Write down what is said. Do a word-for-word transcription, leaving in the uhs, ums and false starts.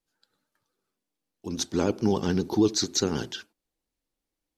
Uns bleibt nur eine kurze Zeit.